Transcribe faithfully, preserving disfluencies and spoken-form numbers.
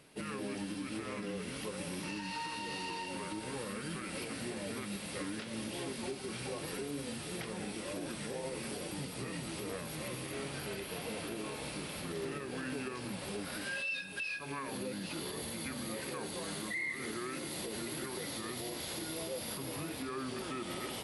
Come out and give it a shot. Completely overdid it.